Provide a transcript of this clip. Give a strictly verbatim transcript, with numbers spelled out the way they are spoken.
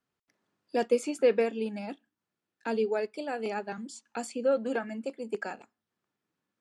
La tesis de Berliner, al igual que la de Adams, ha sido duramente criticada.